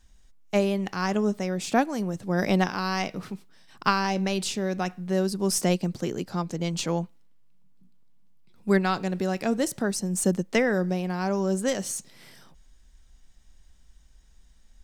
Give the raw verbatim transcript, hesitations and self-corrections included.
an idol that they were struggling with were. And I, I made sure like those will stay completely confidential. We're not going to be like, oh, this person said that their main idol is this.